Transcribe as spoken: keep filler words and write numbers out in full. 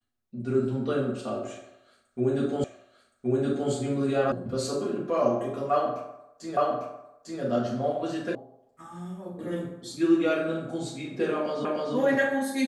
durante um tempo, sabes? Eu ainda, cons eu ainda consegui me ligar para saber, pá, o que é que andava, tinha, tinha dados móveis e até Ah, ok. ainda me consegui ligar, ainda me consegui ter a Amazon. Amazon. Eu ainda consegui